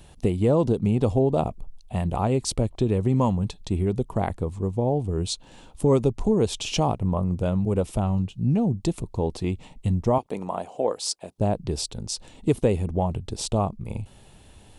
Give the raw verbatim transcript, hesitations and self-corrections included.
They yelled at me to hold up, and I expected every moment to hear the crack of revolvers, for the poorest shot among them would have found no difficulty in dropping my horse at that distance, if they had wanted to stop me.